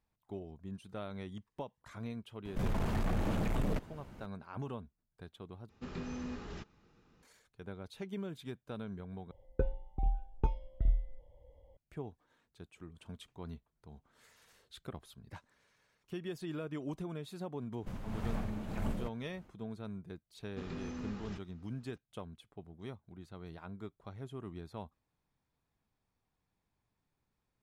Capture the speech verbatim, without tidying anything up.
민주당의 입법 강행 처리에 대해 통합당은 아무런 대처도 하지 게다가 책임을 지겠다는 명목을 표 제출로 정치권이 또 시끄럽습니다. 케이비에스 일 라디오 오태훈의 시사본부 오늘은 당정의 부동산 대책의 근본적인 문제점 짚어보고요. 우리 사회 양극화 해소를 위해서